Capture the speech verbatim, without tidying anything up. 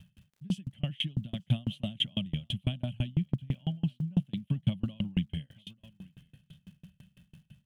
Visit carshield dot com slash audio to find out how you can pay almost nothing for covered auto repairs.